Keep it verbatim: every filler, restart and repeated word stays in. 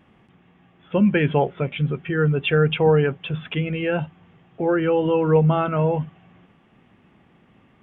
Some basalt sections appear in the territory of Tuscania, Oriolo Romano.